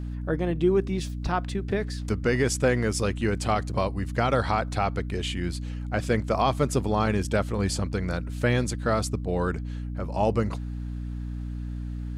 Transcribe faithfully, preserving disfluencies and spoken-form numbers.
are going to do with these top two picks? The biggest thing is, like you had talked about, we've got our hot topic issues. I think the offensive line is definitely something that fans across the board have all been